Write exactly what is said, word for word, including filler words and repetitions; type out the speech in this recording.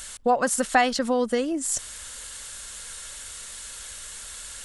What was the fate of all these?